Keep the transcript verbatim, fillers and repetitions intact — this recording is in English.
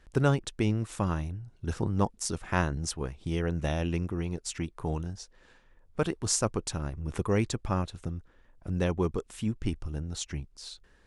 The night being fine, little knots of hands were here and there lingering at street corners, but it was supper time with the greater part of them, and there were but few people in the streets.